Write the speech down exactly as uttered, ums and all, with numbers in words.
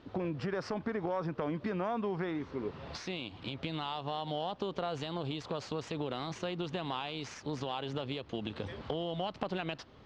com direção perigosa, então, empinando o veículo. Sim, empinava a moto, trazendo risco à sua segurança e dos demais usuários da via pública. O motopatrulhamento